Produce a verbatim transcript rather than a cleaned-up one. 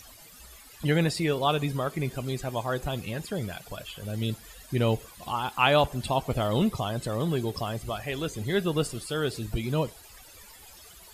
you're going to see a lot of these marketing companies have a hard time answering that question. I mean, you know, I, I often talk with our own clients, our own legal clients about, hey, listen, here's a list of services, but you know what?